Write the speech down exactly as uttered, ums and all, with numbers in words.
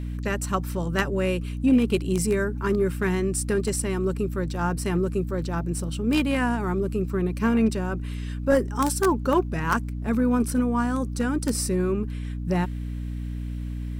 That's helpful. That way you make it easier on your friends. Don't just say I'm looking for a job. Say I'm looking for a job in social media, or I'm looking for an accounting job. But also go back every once in a while. Don't assume that